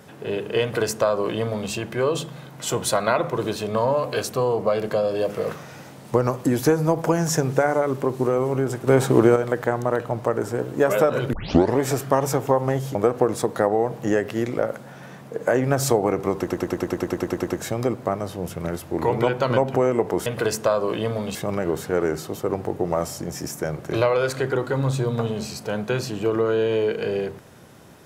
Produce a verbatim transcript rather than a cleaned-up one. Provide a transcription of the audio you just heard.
eh, entre Estado y municipios subsanar, porque si no, esto va a ir cada día peor. Bueno, y ustedes no pueden sentar al procurador y al secretario de Seguridad en la Cámara a comparecer. Ya está, Ruiz Esparza fue a México por el socavón y aquí la, hay una sobreprotección del P A N a sus funcionarios públicos. Completamente. No, no puede la oposición entre Estado y municipio negociar eso, ser un poco más insistente. La verdad es que creo que hemos sido muy insistentes y yo lo he... Eh,